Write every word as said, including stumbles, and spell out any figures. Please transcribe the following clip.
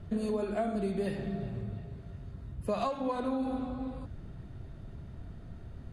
والأمر به. فأول